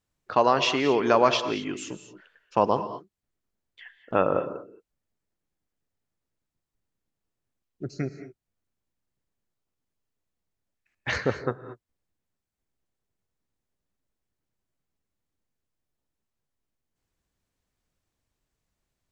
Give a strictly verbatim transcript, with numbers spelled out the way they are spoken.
Kalan şeyi o lavaşla yiyorsun falan. Ee,